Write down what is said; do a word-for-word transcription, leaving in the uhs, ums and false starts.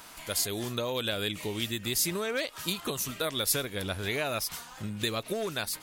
la segunda ola del covid diecinueve y consultarle acerca de las llegadas de vacunas